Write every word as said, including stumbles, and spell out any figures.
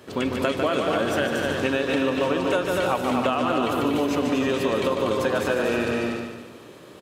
Tal cual, en, el, en los noventa abundaban los full motion videos, sobre todo con el Sega C D.